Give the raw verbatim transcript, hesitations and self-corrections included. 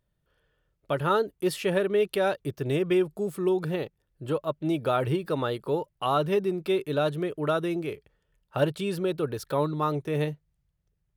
पठान इस शहर में क्या इतने बेवकूफ़ लोग हैं, जो अपनी गाढ़ी कमाई को, आधे दिन के इलाज में उड़ा देंगे, हर चीज़ में तो डिस्काउंट मांगते हैं